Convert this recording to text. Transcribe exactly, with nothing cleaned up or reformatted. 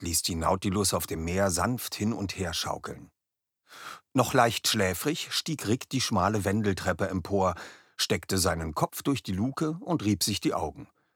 ließ die Nautilus auf dem Meer sanft hin und her schaukeln. Noch leicht schläfrig stieg Rick die schmale Wendeltreppe empor, steckte seinen Kopf durch die Luke und rieb sich die Augen.